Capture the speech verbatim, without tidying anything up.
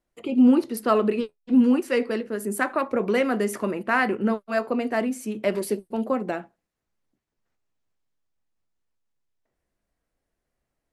Fiquei muito pistola, briguei muito feio com ele. Falei assim: sabe qual é o problema desse comentário? Não é o comentário em si, é você concordar.